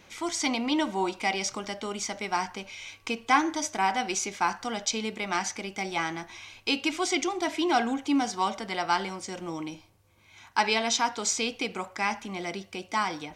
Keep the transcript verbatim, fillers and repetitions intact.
Forse nemmeno voi, cari ascoltatori, sapevate che tanta strada avesse fatto la celebre maschera italiana e che fosse giunta fino all'ultima svolta della Valle Onsernone. Aveva lasciato sete e broccati nella ricca Italia,